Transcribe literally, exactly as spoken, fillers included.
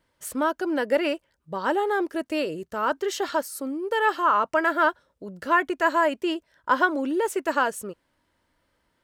अस्माकं नगरे बालानां कृते एतादृशः सुन्दरः आपणः उद्घाटितः इति अहम् उल्लसितः अस्मि।